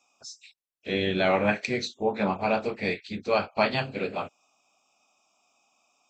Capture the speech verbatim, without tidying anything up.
Eh, la verdad es que supongo que más barato que de Quito a España, pero también